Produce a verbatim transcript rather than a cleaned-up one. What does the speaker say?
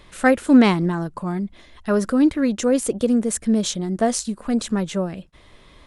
Frightful man, Malicorn, I was going to rejoice at getting this commission, and thus you quench my joy.